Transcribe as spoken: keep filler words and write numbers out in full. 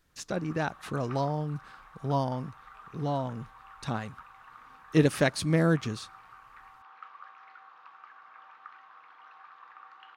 Study that for a long, long, long time. It affects marriages.